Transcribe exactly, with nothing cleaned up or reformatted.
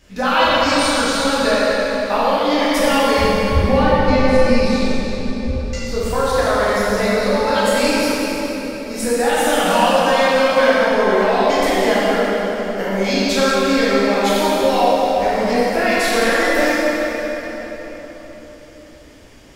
He died on Easter Sunday. I want you to tell me, what is Easter? So the first guy raised his hand and goes, oh, that's easy. He said, that's a holiday in November where we all get together and we eat turkey and we watch football and we give thanks for everything.